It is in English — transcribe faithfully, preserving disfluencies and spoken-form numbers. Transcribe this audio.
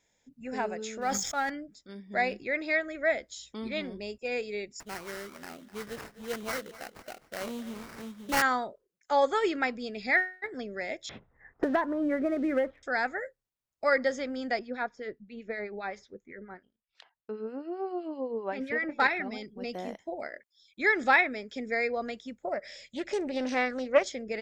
You have a trust fund, mm-hmm. right? You're inherently rich. Mm-hmm. You didn't make it. You did, it's not your, you know, you just, you inherited that stuff, right? Mm-hmm. Mm-hmm. Now, although you might be inherently rich, does that mean you're going to be rich forever? Or does it mean that you have to be very wise with your money? Ooh, I and your environment make it. you poor. Your environment can very well make you poor. You can be inherently rich and get